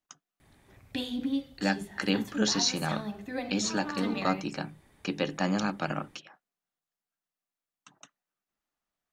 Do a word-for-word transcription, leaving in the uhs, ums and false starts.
La creu processional és la creu gòtica que pertany a la parròquia.